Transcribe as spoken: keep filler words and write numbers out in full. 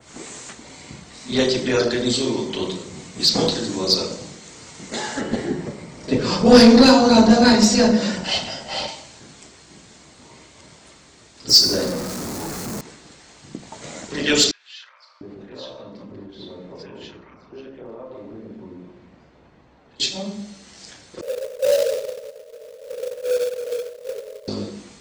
Я тебе организую тот. И смотрит в глаза. Ты, ой, ура, ура, давай, все. До свидания. Придешь. Почему?